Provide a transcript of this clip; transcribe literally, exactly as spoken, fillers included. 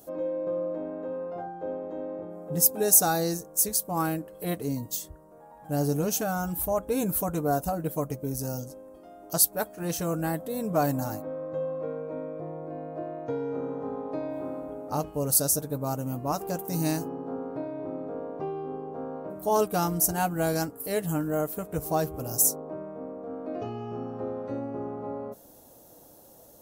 Display size six point eight inch. Resolution fourteen forty by thirty forty pixels. Aspect ratio nineteen by nine. अब processor के बारे में बात करते हैं। Qualcomm Snapdragon eight fifty-five plus.